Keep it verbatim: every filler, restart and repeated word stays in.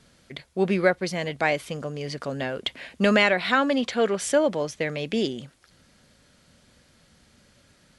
will be represented by a single musical note, no matter how many total syllables there may be.